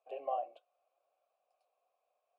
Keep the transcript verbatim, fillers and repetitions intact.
in mind.